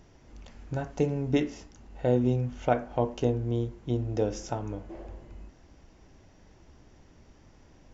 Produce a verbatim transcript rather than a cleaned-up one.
Nothing Beats having Fried Hokkien Mee in The Summer